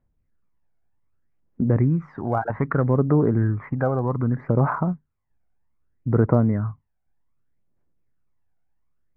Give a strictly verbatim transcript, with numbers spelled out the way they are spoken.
باريس. وعلى فكرة برضو ال... في دولة برضو نفسي اروحها، بريطانيا.